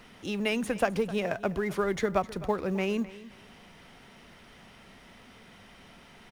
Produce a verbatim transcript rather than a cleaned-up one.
evening, since I'm taking a, a brief road trip up to Portland, Maine.